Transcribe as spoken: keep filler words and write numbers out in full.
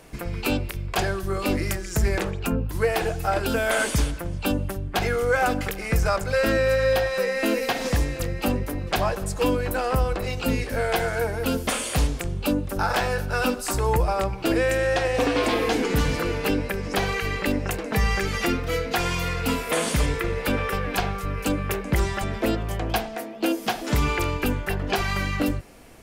Terrorism, red alert. Iraq is ablaze. What's going on in the earth? I am so amazed.